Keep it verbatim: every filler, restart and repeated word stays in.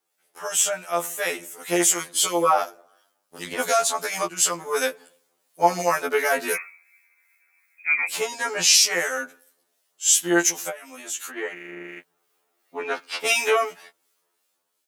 person of faith. Okay, so so uh, when you give God something, he'll do something with it. One more in the big idea. Kingdom is shared, spiritual family is created. When the kingdom